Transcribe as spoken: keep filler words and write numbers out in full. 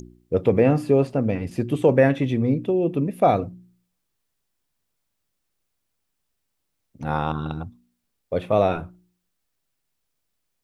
Eu tô bem ansioso também. Se tu souber antes de mim, tu, tu me fala. Ah, pode falar.